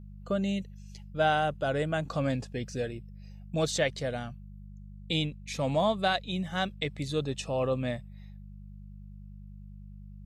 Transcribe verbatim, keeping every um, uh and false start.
کنید و برای من کامنت بگذارید. متشکرم. این شما و این هم اپیزود چهارم